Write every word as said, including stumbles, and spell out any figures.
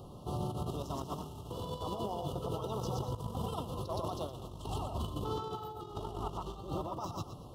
Iya sama-sama. Kamu mau ketemuannya sama siapa? Cowok apa cewek? Cowok. Gak apa-apa.